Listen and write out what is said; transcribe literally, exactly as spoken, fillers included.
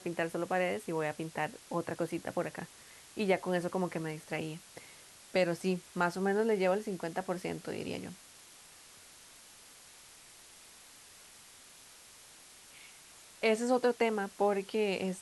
pintar solo paredes y voy a pintar otra cosita por acá. Y ya con eso como que me distraía. Pero sí, más o menos le llevo el cincuenta por ciento, diría yo. Ese es otro tema porque